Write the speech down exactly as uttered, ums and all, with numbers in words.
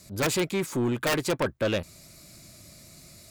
जशें की फूल काडचें पडटलें.